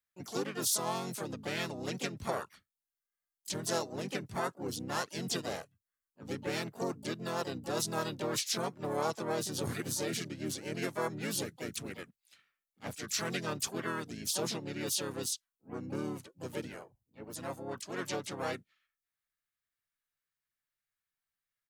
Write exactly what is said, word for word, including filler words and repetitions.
included a song from the band Linkin Park. Turns out Linkin Park was not into that. And the band, quote, did not and does not endorse Trump nor authorize his organization to use any of our music, they tweeted. After trending on Twitter, the social media service removed the video. It was enough for a Twitter joke to write,